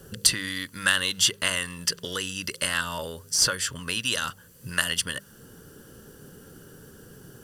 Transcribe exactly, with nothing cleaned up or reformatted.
to manage and lead our social media management